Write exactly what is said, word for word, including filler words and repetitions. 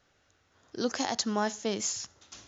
Look at my face.